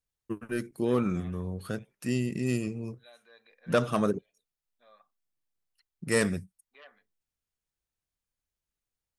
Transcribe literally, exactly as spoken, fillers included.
كله خدتي ايه. لا ده ج- ده رايق محمد قوي. اه. جامد. جامد.